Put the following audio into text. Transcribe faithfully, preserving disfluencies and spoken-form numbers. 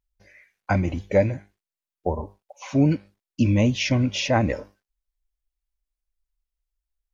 americana por Funimation Channel.